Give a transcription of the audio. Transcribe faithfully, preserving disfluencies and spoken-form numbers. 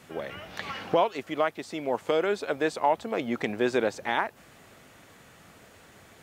way. Well, if you'd like to see more photos of this Altima, you can visit us at